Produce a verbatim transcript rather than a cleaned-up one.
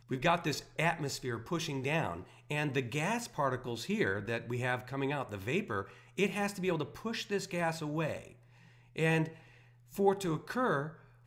We've got this atmosphere pushing down, and the gas particles here that we have coming out, the vapor, it has to be able to push this gas away. And for it to occur,